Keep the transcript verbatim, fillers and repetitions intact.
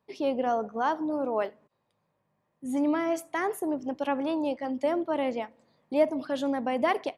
я играла главную роль. Занимаясь танцами в направлении контемпорари, летом хожу на байдарке,